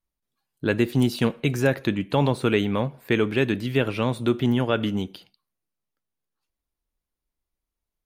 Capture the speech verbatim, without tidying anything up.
La définition exacte du temps d'ensoleillement fait l'objet de divergences d'opinions rabbiniques.